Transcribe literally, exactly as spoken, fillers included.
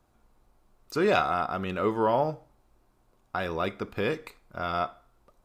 So yeah, I mean, overall, I like the pick. Uh,